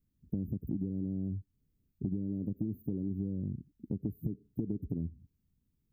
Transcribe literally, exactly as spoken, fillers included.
tam fakt udělaná, udělaná takým stylem, že jako se tě dotkne.